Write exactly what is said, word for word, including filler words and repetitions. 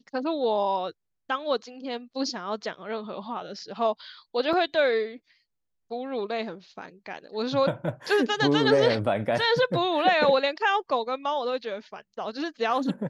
可是我当我今天不想要讲任何话的时候，我就会对于哺乳类很反感的。我是说就是真的真的是真的是哺乳类我连看到狗跟猫我都会觉得烦躁，就是只要是